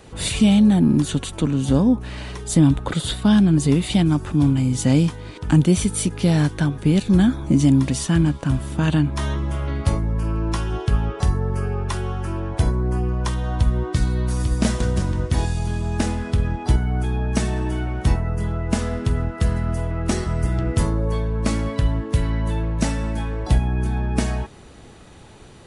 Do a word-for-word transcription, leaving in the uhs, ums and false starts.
fiainan'izao tontolo izao izay mampikorosofanana izay hoe fianam-ponoana izay. Andesintsika Tamberina izay noresahana tamin'ny farany.